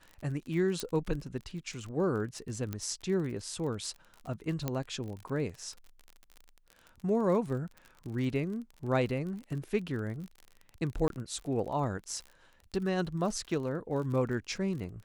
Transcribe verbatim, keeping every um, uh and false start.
and the ears open to the teacher's words is a mysterious source of intellectual grace. Moreover, reading, writing, and figuring, important school arts, demand muscular or motor training,